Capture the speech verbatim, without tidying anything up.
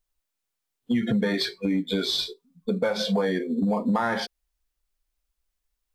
you can basically just, the best way, my